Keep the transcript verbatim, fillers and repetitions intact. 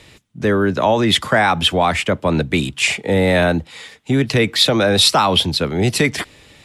there were all these crabs washed up on the beach, and he would take some, there's thousands of them. He'd take the